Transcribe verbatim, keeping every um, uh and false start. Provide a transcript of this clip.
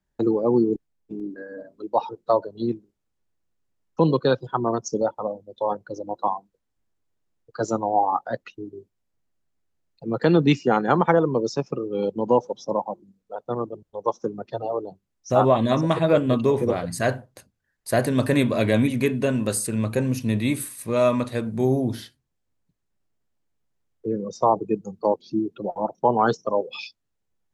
حلو قوي، وال- والبحر بتاعه جميل. فندق كده فيه حمامات سباحة بقى ومطاعم، كذا مطعم وكذا نوع أكل. المكان نظيف يعني. أهم حاجة لما بسافر نظافة، بصراحة بهتم بنظافة المكان أوي، لأن ساعات طبعا اهم بسافر حاجه أماكن النظافه، كده يعني ساعات ساعات المكان يبقى جميل جدا بس المكان مش نضيف فما تحبهوش. بيبقى صعب جدا تقعد فيه وتبقى قرفان وعايز تروح.